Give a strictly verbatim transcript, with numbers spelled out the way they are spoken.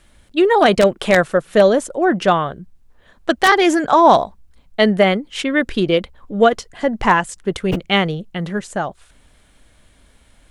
You know I don't care for Phyllis or John. But that isn't all." And then she repeated what had passed between Annie and herself.